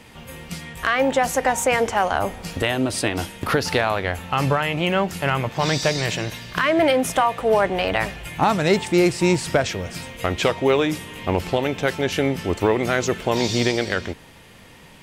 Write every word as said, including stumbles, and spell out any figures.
I'm Jessica Santello. Dan Messina. Chris Gallagher. I'm Brian Hino, and I'm a plumbing technician. I'm an install coordinator. I'm an H V A C specialist. I'm Chuck Willey. I'm a plumbing technician with Rodenheiser Plumbing, Heating, and Air Conditioning.